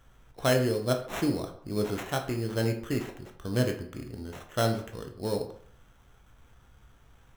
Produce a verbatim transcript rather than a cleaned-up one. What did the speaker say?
Kwairio left Siwa, he was as happy as any priest is permitted to be in this transitory world.